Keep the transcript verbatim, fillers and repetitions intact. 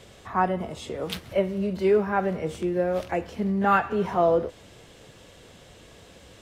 had an issue. If you do have an issue though, I cannot be held